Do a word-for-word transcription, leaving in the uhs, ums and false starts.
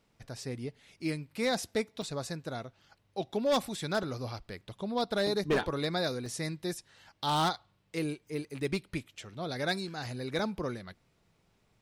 esta serie y en qué aspecto se va a centrar o cómo va a fusionar los dos aspectos, cómo va a traer este Mira. problema de adolescentes a el, el, el the big picture, ¿no? La gran imagen, el gran problema.